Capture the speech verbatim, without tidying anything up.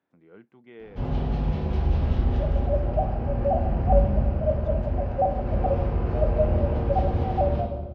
근데 열두 개